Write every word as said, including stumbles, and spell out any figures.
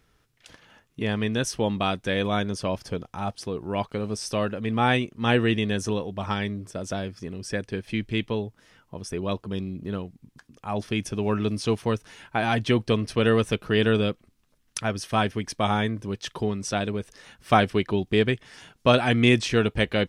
Yeah, I mean, this One Bad Day line is off to an absolute rocket of a start. I mean, my, my reading is a little behind, as I've, you know, said to a few people, obviously welcoming, you know, Alfie to the world and so forth. I, I joked on Twitter with the creator that I was five weeks behind, which coincided with five-week-old baby. But I made sure to pick out